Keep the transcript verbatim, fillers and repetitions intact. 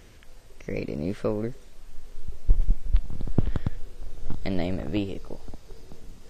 Create a new folder and name it vehicle.